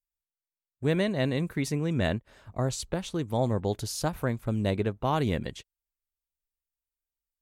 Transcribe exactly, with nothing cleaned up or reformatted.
Women, and increasingly men, are especially vulnerable to suffering from negative body image.